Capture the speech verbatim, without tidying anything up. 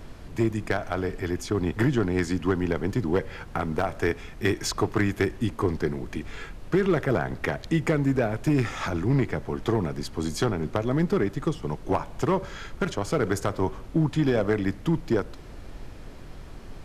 dedica alle elezioni grigionesi duemilaventidue, andate e scoprite i contenuti. Per la Calanca i candidati all'unica poltrona a disposizione nel Parlamento retico sono quattro, perciò sarebbe stato utile averli tutti a